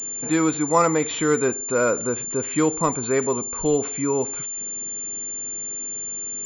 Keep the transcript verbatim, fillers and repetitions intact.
do is we want to make sure that uh, the, the fuel pump is able to pull fuel th